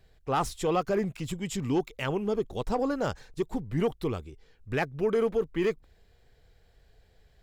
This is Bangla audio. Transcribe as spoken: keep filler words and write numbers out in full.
ক্লাস চলাকালীন কিছু কিছু লোক এমনভাবে কথা বলে না যে খুব বিরক্ত লাগে। ব্ল্যাকবোর্ডের ওপর পেরেক